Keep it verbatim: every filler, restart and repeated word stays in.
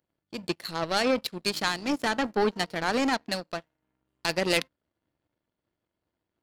कि दिखावा या झूठी शान में ज्यादा बोझ न चढ़ा लेना अपने ऊपर। अगर लड़की